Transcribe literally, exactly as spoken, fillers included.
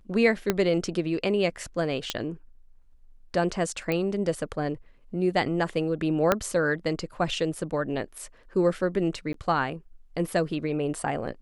We are forbidden to give you any explanation. Dantes, trained in discipline, knew that nothing would be more absurd than to question subordinates, who were forbidden to reply, and so he remained silent.